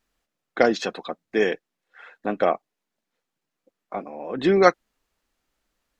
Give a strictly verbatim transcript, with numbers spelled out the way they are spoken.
会社とかって、なんか、あの、留学